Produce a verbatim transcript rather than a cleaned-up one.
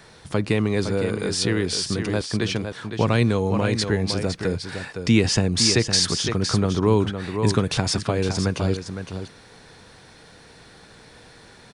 Fight gaming is a, a serious mental health condition. What I know, my experience is that the D S M six, which is going to come down the road, is going to classify it as a mental health